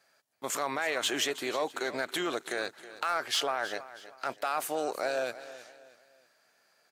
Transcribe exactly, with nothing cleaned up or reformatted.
Mevrouw Meijers, u zit hier ook uh, natuurlijk uh, aangeslagen aan tafel. Uh,